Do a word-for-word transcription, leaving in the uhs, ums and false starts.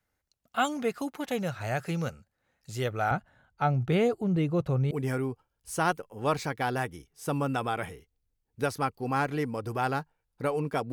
आं बेखौ फोथायनो हायाखैमोन जेब्ला आं बे उन्दै गथ'नि उनीहरू सात वर्षका लागि सम्बन्धमा रहे जसमा कुमारले मधुबाला र उनका